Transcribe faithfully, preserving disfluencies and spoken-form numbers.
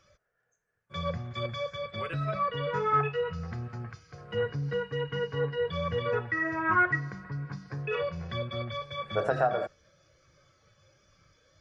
What is it? በተቻለ